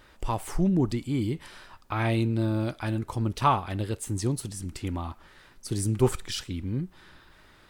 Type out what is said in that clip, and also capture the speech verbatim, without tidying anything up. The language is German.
parfumo punkt de eine, einen Kommentar, eine Rezension zu diesem Thema, zu diesem Duft geschrieben.